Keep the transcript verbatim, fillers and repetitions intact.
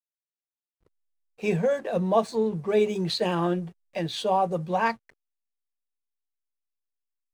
He heard a muffled grating sound and saw the black